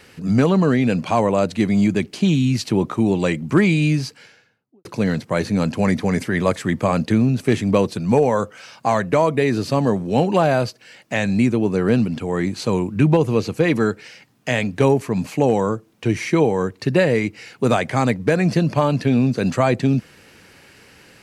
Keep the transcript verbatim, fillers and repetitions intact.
Miller Marine and Power Lodge giving you the keys to a cool lake breeze. Clearance pricing on twenty twenty-three luxury pontoons, fishing boats, and more. Our dog days of summer won't last, and neither will their inventory. So do both of us a favor and go from floor to shore today with iconic Bennington pontoons and Tri-Toon.